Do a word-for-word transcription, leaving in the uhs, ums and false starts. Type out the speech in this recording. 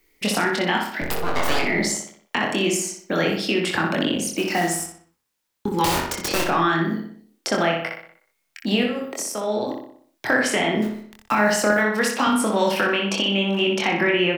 just aren't enough principal designers at these really huge companies because a lot to take on to like you, the sole person, are sort of responsible for maintaining the integrity of